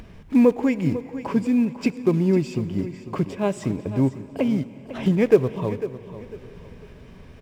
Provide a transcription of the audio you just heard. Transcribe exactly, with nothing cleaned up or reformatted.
ꯃꯈꯣꯏꯒꯤ ꯈꯨꯖꯤꯟ ꯆꯤꯛꯄ ꯃꯤꯑꯣꯏꯁꯤꯡꯒꯤ ꯈꯨꯠꯁꯥꯁꯤꯡ ꯑꯗꯨ ꯑꯩ ꯍꯩꯅꯗꯕ ꯐꯥꯎꯏ꯫